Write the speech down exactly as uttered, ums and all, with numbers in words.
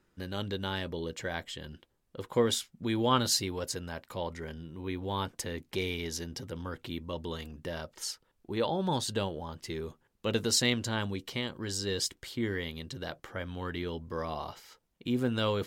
an undeniable attraction. Of course, we want to see what's in that cauldron. We want to gaze into the murky, bubbling depths. We almost don't want to, but at the same time, we can't resist peering into that primordial broth. Even though if